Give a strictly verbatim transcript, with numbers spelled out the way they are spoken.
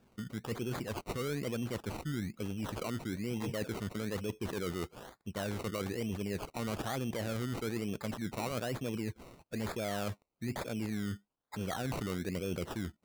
die Charakteristik auf Können, aber nicht auf Gefühlen, also wie es sich anfühlt, ne, wie weit es schon von irgendwas weg ist oder so. Und da ist es, glaube ich, ähnlich, wenn jetzt auch noch Tal hinterher hüpft, dann kannst du die Power erreichen, aber die, dann ist ja nichts an diesem, an dieser Einstellung generell dazu.